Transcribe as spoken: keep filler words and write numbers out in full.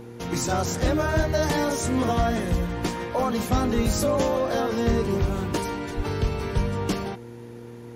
Ich saß immer in der ersten Reihe und ich fand dich so erregend.